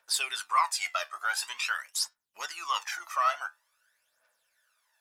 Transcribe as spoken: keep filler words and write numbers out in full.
episode is brought to you by Progressive Insurance. Whether you love true crime or